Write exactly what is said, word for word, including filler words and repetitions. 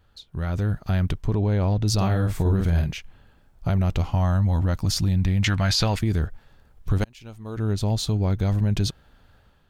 Rather, I am to put away all desire for revenge. I am not to harm or recklessly endanger myself either. Prevention of murder is also why government is